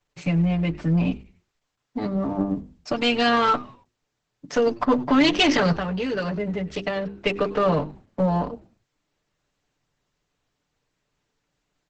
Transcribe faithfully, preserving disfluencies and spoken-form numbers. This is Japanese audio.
ですよね、別に。あの、それが、そのコ、コミュニケーションの多分流度が全然違うってことを、